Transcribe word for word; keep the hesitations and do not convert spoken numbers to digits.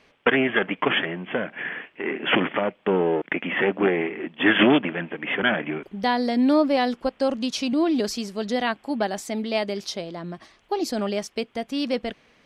presa di coscienza eh, sul fatto che chi segue Gesù diventa missionario. Dal nove al quattordici luglio si svolgerà a Cuba l'assemblea del CELAM. Quali sono le aspettative per